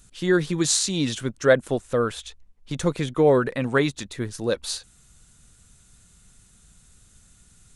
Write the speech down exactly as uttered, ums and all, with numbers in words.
Here he was seized with dreadful thirst. He took his gourd and raised it to his lips.